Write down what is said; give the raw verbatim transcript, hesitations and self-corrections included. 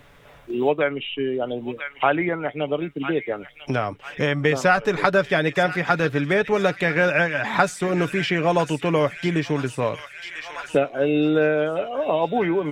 الوضع مش يعني حاليا احنا بريد في البيت يعني. نعم. بساعة الحدث يعني كان في حدا في البيت ولا حسوا انه في شيء غلط وطلعوا؟ احكي لي شو اللي صار. ابوي